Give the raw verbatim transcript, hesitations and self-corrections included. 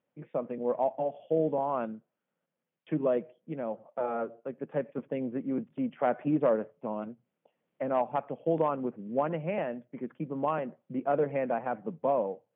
something where I'll, I'll hold on to like, you know, uh, like the types of things that you would see trapeze artists on, and I'll have to hold on with one hand because keep in mind, the other hand I have the bow.